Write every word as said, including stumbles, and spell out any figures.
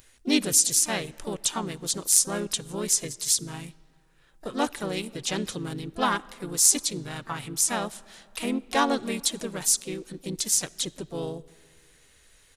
Needless to say, poor Tommy was not slow to voice his dismay. But luckily the gentleman in black, who was sitting there by himself, came gallantly to the rescue and intercepted the ball.